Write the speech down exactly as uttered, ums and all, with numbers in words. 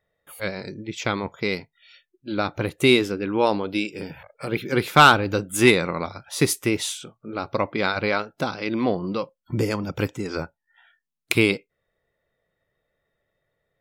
eh, diciamo che la pretesa dell'uomo di eh, rifare da zero la, se stesso, la propria realtà e il mondo, beh, è una pretesa che